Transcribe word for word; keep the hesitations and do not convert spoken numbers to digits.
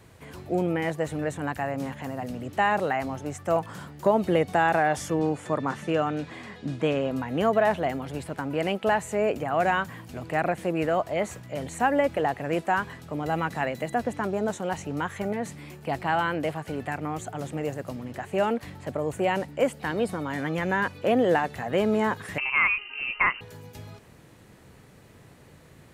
Un mes de su ingreso en la Academia General Militar, la hemos visto completar su formación de maniobras, la hemos visto también en clase y ahora lo que ha recibido es el sable que la acredita como dama cadete. Estas que están viendo son las imágenes que acaban de facilitarnos a los medios de comunicación. Se producían esta misma mañana en la Academia General.